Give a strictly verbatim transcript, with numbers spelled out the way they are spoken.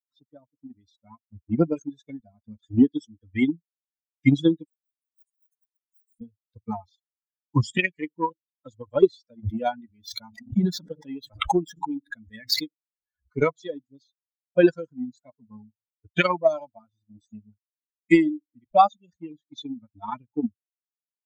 Psychiater van die Weskaap met nuwe burgemeesterskandidaat wat gereed is om te wen, diensling te, te, te plaas. Ons sterk rekord as bewys dat die D A in die Weskaap die enigste party is wat konsekwent kan werkskep, korrupsie uitwis, veilige gemeenskappe bou, betroubare basisdienste en die plaaslike regeringsverkiesing wat nader kom,